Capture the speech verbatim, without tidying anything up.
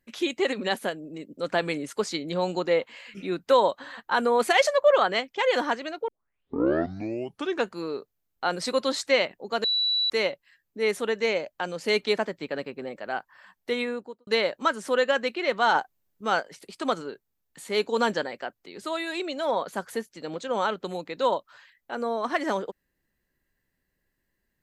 聞いてる皆さんのために少し日本語で言うと、あの最初の頃はね、キャリアの初めの頃、とにかくあの仕事してお金で、でそれであの生計立てていかなきゃいけないからっていうことで、まずそれができれば、まあ、ひとまず成功なんじゃないかっていう、そういう意味のサクセスっていうのはもちろんあると思うけど、あのハリーさん